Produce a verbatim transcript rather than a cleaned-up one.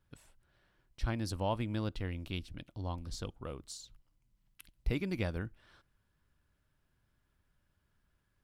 China's evolving military engagement along the Silk Roads. Taken together,